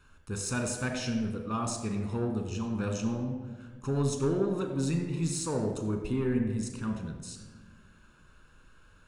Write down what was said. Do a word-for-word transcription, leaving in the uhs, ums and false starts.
The satisfaction of at last getting hold of Jean Valjean caused all that was in his soul to appear in his countenance.